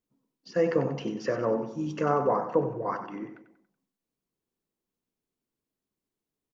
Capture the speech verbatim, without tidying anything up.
西貢田石路依家橫風橫雨